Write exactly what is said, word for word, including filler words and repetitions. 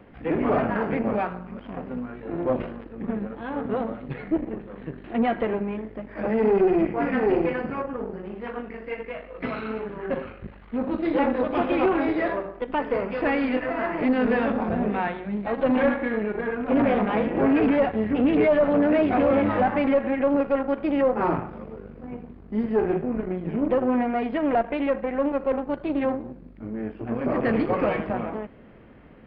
Agnatteramente. Guarda che non troppo lungo, diciamo che perché non potevo e fate sei e non ve lo mai. E non ve lo mai. In Italia da una mese la pelle è più lunga che il cottiglione. In Italia da una mese da una mese la pelle è più lunga che il cottiglione. Questo è